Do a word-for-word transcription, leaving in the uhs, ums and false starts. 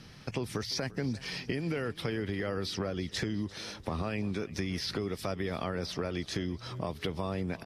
for second in their Coyote R S Rally two behind the Skoda Fabia R S Rally two of Divine